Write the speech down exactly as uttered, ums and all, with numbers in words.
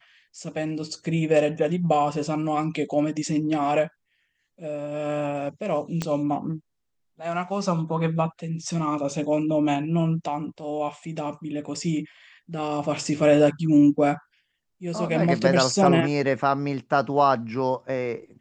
sapendo scrivere già di base, sanno anche come disegnare. Eh, però, insomma, è una cosa un po' che va attenzionata, secondo me, non tanto affidabile così da farsi fare da chiunque. Io so No, che non è che molte vai dal persone. salumiere, fammi il tatuaggio e